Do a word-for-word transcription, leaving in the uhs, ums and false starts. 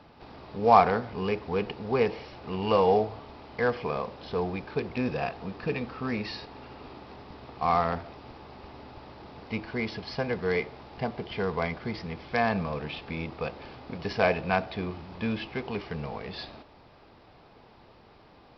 water, liquid, with low airflow. So we could do that. We could increase our decrease of centigrade temperature by increasing the fan motor speed, but we've decided not to do strictly for noise.